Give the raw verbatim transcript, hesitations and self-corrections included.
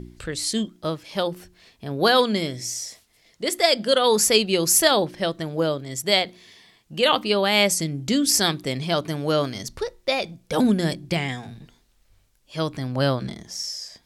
pursuit of health and wellness. This that good old save yourself health and wellness. That get off your ass and do something health and wellness. Put that donut down health and wellness.